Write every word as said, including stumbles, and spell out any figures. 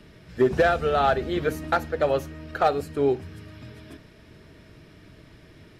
the devil or the evil aspect of us cause us to